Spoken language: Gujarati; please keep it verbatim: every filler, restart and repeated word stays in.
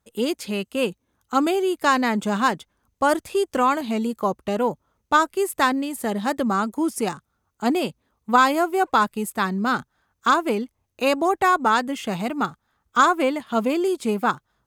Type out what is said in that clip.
એ છે કે અમેરિકાનાં જહાજ પરથી ત્રણ હેલિકોપ્ટરો પાકિસ્તાનની સરહદમાં ઘૂસ્યા અને વાયવ્ય પાકિસ્તાનમાં આવેલ એબોટાબાદ શહેરમાં આવેલ હવેલી જેવા.